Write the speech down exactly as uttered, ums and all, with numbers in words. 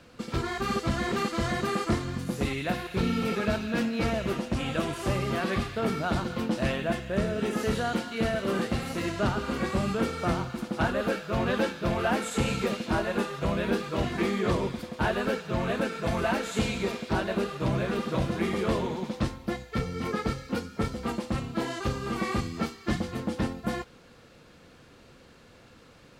C'est la fille de la meunière qui dansait avec Thomas. Elle a perdu ses jarretières et ses bas ne tombent pas. Allève donc, lève donc la gigue, allève donc, lève donc plus haut. Allève donc, lève donc la gigue, allève donc, lève donc plus haut.